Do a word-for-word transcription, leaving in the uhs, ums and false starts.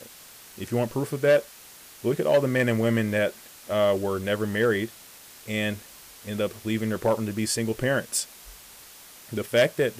If you want proof of that, look at all the men and women that uh, were never married and ended up leaving their partner to be single parents. The fact that